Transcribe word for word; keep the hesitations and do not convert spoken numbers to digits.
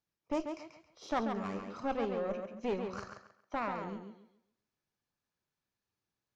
Pic, llongau, chwaraewr, fuwch, ddau.